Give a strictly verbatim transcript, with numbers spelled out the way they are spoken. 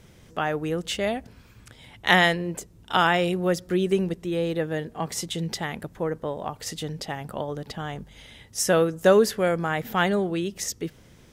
by a wheelchair. And I was breathing with the aid of an oxygen tank, a portable oxygen tank all the time. So those were my final weeks before